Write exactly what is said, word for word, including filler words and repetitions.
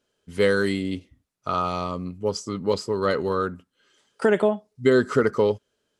very um, what's the what's the right word? Critical. Very critical